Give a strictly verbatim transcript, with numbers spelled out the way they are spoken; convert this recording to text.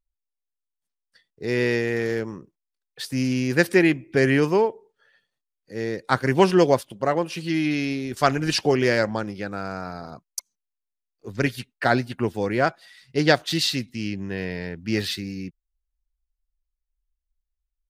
Ε, στη δεύτερη περίοδο, ε, ακριβώς λόγω αυτού του πράγματος, έχει φανεί δυσκολία η Αρμάνι για να βρει καλή κυκλοφορία. Έχει αυξήσει την ε, πίεση